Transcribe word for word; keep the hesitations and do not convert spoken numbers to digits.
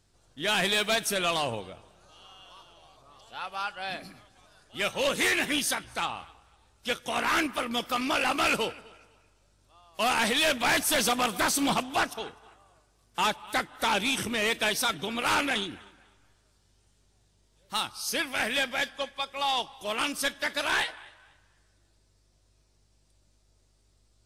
या अहले बैत से लड़ा होगा। क्या बात है। यह हो ही नहीं सकता कि कुरान पर मुकम्मल अमल हो और अहले बैत से जबरदस्त मोहब्बत हो। आज तक तारीख में एक ऐसा गुमराह नहीं। हाँ, सिर्फ अहले बैत को पकड़ाओ, कुरान से टकराए